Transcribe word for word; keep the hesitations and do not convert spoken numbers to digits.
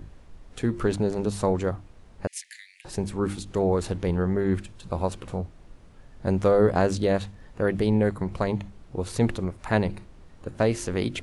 Two prisoners and a soldier had succumbed since Rufus Dawes had been removed to the hospital, and though as yet there had been no complaint or symptom of panic, the face of each